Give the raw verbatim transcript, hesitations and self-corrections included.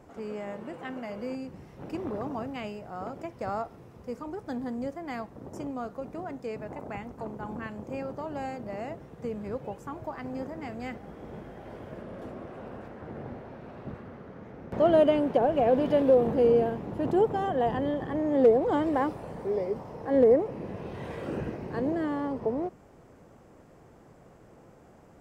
Thì Đức Anh này đi kiếm bữa mỗi ngày ở các chợ, thì không biết tình hình như thế nào. Xin mời cô chú, anh chị và các bạn cùng đồng hành theo Tố Lê để tìm hiểu cuộc sống của anh như thế nào nha. Tố Lê đang chở gạo đi trên đường thì phía trước á, là anh anh Liễn hả anh Bảo? Liễn. Anh Liễn. Anh cũng